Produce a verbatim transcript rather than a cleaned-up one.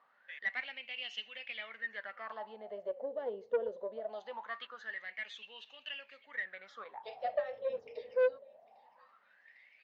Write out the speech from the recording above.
La parlamentaria asegura que la orden de atacarla viene desde Cuba e instó a los gobiernos democráticos a levantar su voz contra lo que ocurre en Venezuela. Este ataque